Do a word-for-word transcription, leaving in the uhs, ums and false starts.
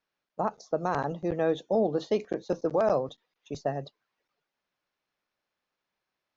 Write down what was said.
"That's the man who knows all the secrets of the world," she said.